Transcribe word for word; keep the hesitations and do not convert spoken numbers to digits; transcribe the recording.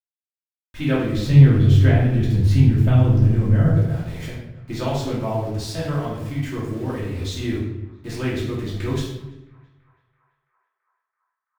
P W Singer is a strategist and senior fellow at the New America Foundation. He's also involved with the Center on the Future of War at A S U. His latest book is Ghost